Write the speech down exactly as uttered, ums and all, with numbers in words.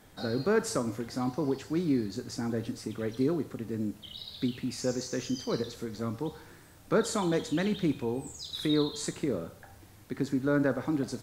So Birdsong, for example, which we use at the Sound Agency a great deal, we put it in B P service station toilets, for example. Birdsong makes many people feel secure because we've learned over hundreds of